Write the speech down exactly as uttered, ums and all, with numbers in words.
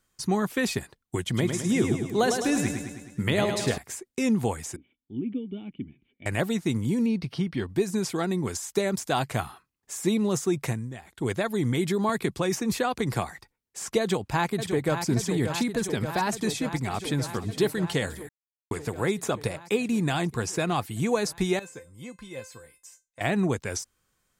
more efficient, which makes, makes you, you less, less busy. busy. Mail, Mail checks, invoices, legal documents, and everything you need to keep your business running with Stamps dot com. Seamlessly connect with every major marketplace and shopping cart. Schedule package Schedule pickups package and see your cheapest and fastest shipping options from different carriers. With the rates up to eighty-nine percent off U S P S and U P S rates. And with this